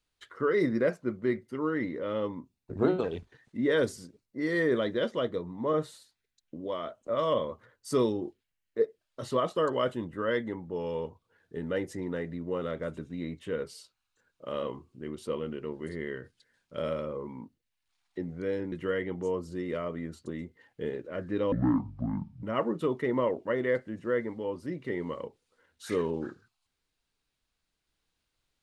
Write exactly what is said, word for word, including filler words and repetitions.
It's crazy. That's the big three. Um, Really? yes, yeah, like that's like a must watch. Oh, so eh, so I started watching Dragon Ball in nineteen ninety-one. I got the V H S. Um, they were selling it over here. Um, and then the Dragon Ball Z, obviously, and I did all. Naruto came out right after Dragon Ball Z came out, so